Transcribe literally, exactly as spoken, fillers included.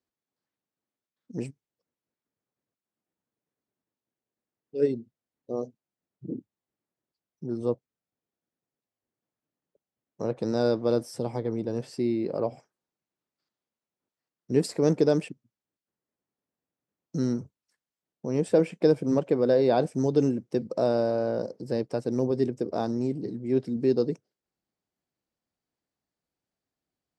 مش باين. آه، بالضبط. ولكنها بلد الصراحة جميلة، نفسي أروحها. نفسي كمان كده أمشي إمم. ونفسي أمشي كده في المركب ألاقي عارف المُدن اللي بتبقى زي بتاعة النوبة دي اللي بتبقى على النيل، البيوت البيضا دي؟